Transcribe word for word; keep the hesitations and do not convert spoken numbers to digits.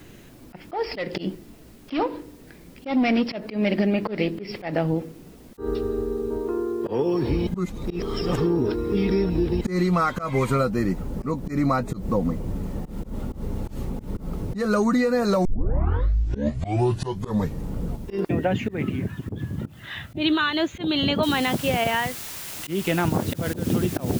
Of course लड़की, क्यों यार, मैं नहीं चाहती हूँ मेरे घर में कोई रेपिस्ट पैदा हो। तेरी माँ का भोसड़ा, तेरी लोग तेरी माँ चुकता हूँ मैं। ये लौड़ी है ना, लौड़ी मैं बैठी है। मेरी माँ ने उससे मिलने को मना किया है यार। ठीक है ना, माँ से पढ़ कर थोड़ी था वो।